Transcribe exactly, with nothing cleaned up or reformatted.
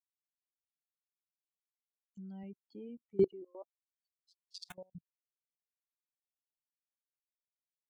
найти перевод ссср